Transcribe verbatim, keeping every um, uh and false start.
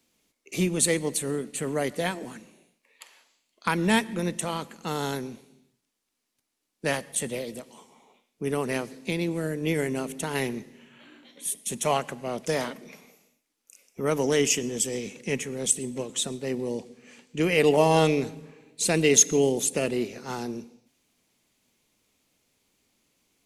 he was able to, to write that one. I'm not going to talk on that today, though. We don't have anywhere near enough time to talk about that. The Revelation is an interesting book. Someday we'll do a long Sunday school study on